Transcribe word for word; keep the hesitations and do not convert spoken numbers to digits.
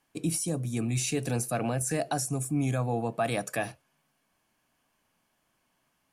и всеобъемлющая трансформация основ мирового порядка.